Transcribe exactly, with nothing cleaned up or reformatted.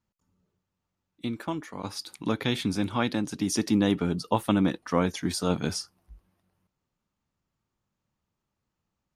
In contrast, locations in high-density city neighborhoods often omit drive-through service.